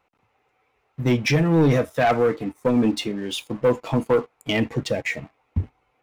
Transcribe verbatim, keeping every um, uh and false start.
They generally have fabric and foam interiors for both comfort and protection.